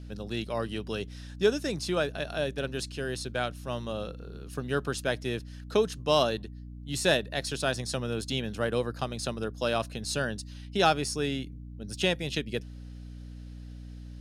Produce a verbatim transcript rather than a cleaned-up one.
in the league, arguably. The other thing too, I, I, I that I'm just curious about from uh, from your perspective, Coach Bud, you said exercising some of those demons, right? Overcoming some of their playoff concerns. He obviously wins the championship. You get